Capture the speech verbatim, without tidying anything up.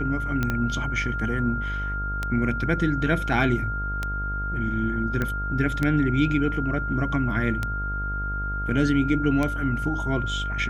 الموافقة من من صاحب الشركة، لأن مرتبات الدرافت عالية. الدرافت الدرافت مان اللي بيجي بيطلب مرتب رقم عالي، فلازم يجيب له موافقة من فوق خالص عشان